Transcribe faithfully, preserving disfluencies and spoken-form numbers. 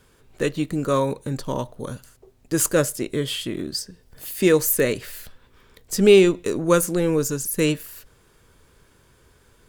that you can go and talk with, discuss the issues, feel safe. To me, Wesleyan was a safe